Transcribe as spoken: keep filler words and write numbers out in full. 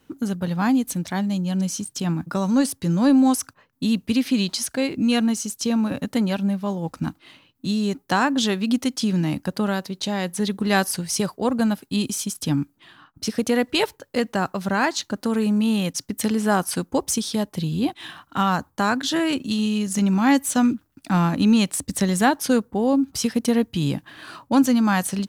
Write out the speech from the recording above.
заболеваний центральной нервной системы. Головной спинной мозг и периферической нервной системы — это нервные волокна. И также вегетативной, которая отвечает за регуляцию всех органов и систем. Психотерапевт — это врач, который имеет специализацию по психиатрии, а также и занимается, имеет специализацию по психотерапии. Он занимается